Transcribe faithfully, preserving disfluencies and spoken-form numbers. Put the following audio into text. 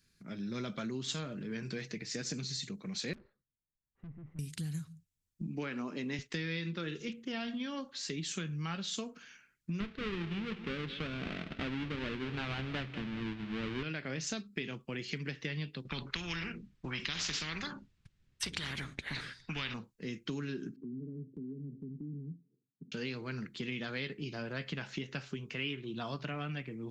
al Lollapalooza, al evento este que se hace, no sé si lo conocés. Sí, claro. Bueno, en este evento, este año se hizo en marzo. No te digo que haya habido alguna banda que me volvió la cabeza, pero por ejemplo este año tocó Tool. ¿Ubicás esa banda? Sí, claro, claro. Bueno, eh, Tool, yo digo, bueno, quiero ir a ver, y la verdad que la fiesta fue increíble. Y la otra banda que me